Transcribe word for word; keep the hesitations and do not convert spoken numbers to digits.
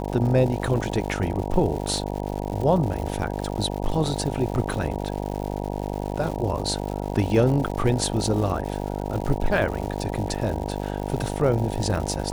the many contradictory reports, one main fact was positively proclaimed. That was, the young prince was alive and preparing to contend for the throne of his ancestors.